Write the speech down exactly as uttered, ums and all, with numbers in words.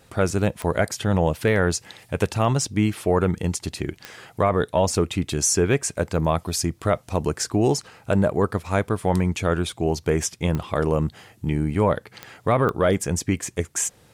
president for external affairs at the Thomas B. Fordham Institute. Robert also teaches civics at Democracy Prep Public Schools, a network of high-performing charter schools based in Harlem, New York. Robert writes and speaks extensively